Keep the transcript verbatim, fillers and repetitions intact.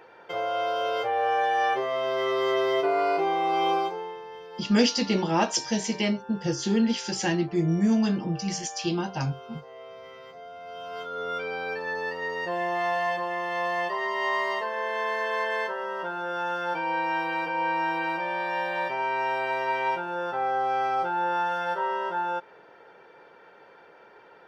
Ich möchte dem Ratspräsidenten persönlich für seine Bemühungen um dieses Thema danken.